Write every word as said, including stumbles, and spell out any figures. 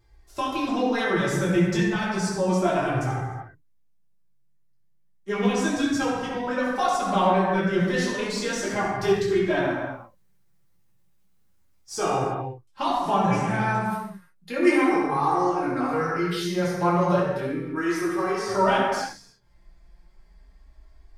Fucking hilarious that they did not disclose that ahead of time. It wasn't until people made a fuss about it that the official H C S account did tweet that out. So, how fun is that? Did we have a model and another H C S bundle that didn't raise the price? Correct.